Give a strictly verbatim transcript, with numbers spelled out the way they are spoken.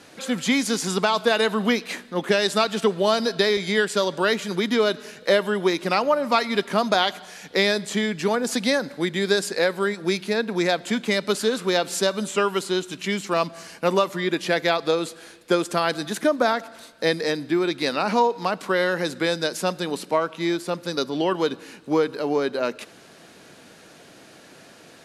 Of Jesus is about that every week, okay? It's not just a one day a year celebration. We do it every week. And I want to invite you to come back and to join us again. We do this every weekend. We have two campuses. We have seven services to choose from. And I'd love for you to check out those those times and just come back and, and do it again. And I hope, my prayer has been that something will spark you, something that the Lord would, would, would, uh,